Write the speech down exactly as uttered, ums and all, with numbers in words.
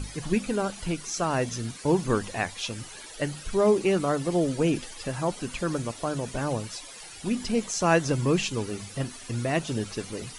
If we cannot take sides in overt action, and throw in our little weight to help determine the final balance, we take sides emotionally and imaginatively.